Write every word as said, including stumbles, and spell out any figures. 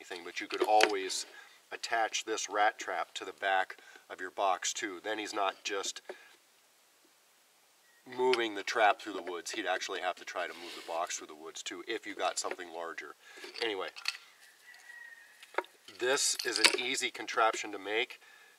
anything, but you could always attach this rat trap to the back of your box too. Then he's not just moving the trap through the woods. He'd actually have to try to move the box through the woods too if you got something larger. Anyway, this is an easy contraption to make.